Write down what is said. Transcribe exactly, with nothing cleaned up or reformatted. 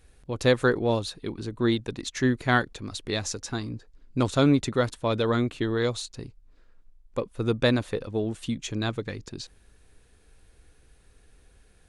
Whatever it was, it was agreed that its true character must be ascertained, not only to gratify their own curiosity, but for the benefit of all future navigators.